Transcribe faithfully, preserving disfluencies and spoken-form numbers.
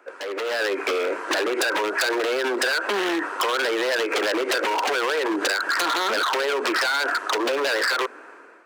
La idea de que la letra con sangre entra, uh-huh. con la idea de que la letra con juego entra. Uh-huh. Y el juego quizás convenga dejarlo